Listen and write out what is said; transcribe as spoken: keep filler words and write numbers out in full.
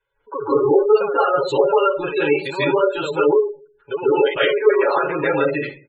సోమవారం కూర్చొని సినిమా చూస్తావు, నువ్వు బయటకు వెళ్ళి ఆడుంటే మంచిది.